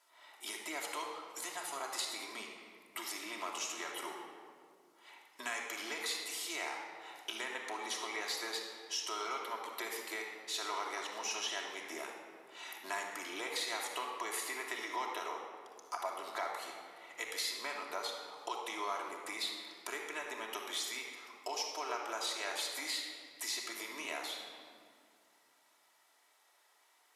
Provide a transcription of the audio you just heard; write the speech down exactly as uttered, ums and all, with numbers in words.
Γιατί αυτό δεν αφορά τη στιγμή του διλήμματος του γιατρού. Να επιλέξει τυχαία, λένε πολλοί σχολιαστές στο ερώτημα που τέθηκε σε λογαριασμούς social media. Να επιλέξει αυτόν που ευθύνεται λιγότερο, απαντούν κάποιοι, επισημαίνοντας ότι ο αρνητής πρέπει να αντιμετωπιστεί ως πολλαπλασιαστής της επιδημίας.